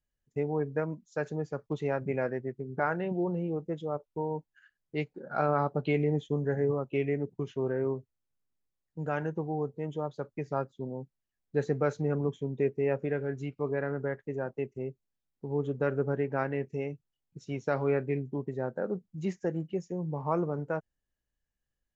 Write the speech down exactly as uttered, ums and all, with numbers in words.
थे वो एकदम सच में सब कुछ याद दिला देते थे। गाने वो नहीं होते जो आपको एक अ, आप अकेले में सुन रहे हो, अकेले में खुश हो रहे हो। गाने तो वो होते हैं जो आप सबके साथ सुनो। जैसे बस में हम लोग सुनते थे, या फिर अगर जीप वगैरह में बैठ के जाते थे, तो वो जो दर्द भरे गाने थे, शीशा हो या दिल टूट जाता है, तो जिस तरीके से वो माहौल बनता